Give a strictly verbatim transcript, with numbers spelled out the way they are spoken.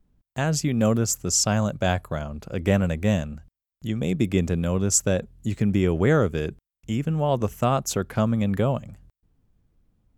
As you notice the silent background again and again, you may begin to notice that you can be aware of it even while the thoughts are coming and going.